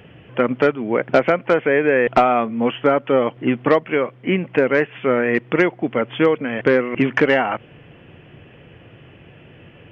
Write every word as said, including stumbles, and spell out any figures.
ottantadue, la Santa Sede ha mostrato il proprio interesse e preoccupazione per il creato.